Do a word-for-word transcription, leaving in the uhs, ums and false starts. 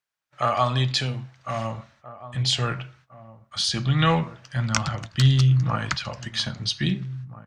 uh, I'll need to uh, insert a sibling node, and I'll have B, my topic sentence B,